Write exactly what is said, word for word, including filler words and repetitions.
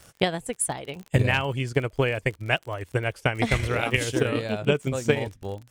Yeah, that's exciting. And yeah. now he's going to play, I think, MetLife the next time he comes around here. Sure, so yeah. that's insane. Like multiple.